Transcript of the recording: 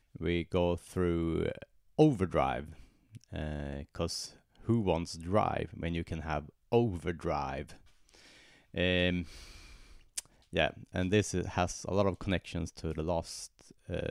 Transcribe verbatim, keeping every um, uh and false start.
we go through overdrive, because uh, who wants drive when you can have overdrive? Um, yeah, and this has a lot of connections to the last uh,